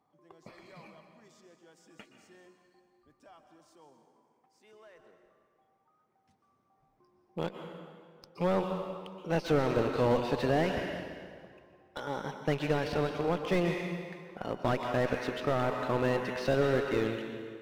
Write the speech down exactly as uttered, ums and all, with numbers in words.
I'm gonna say, yo, we appreciate your assistance, see? We talk to you soon. See you later. Right. Well, that's where I'm gonna call it for today. Uh, thank you guys so much for watching. Uh, like, favorite, subscribe, comment, et cetera if you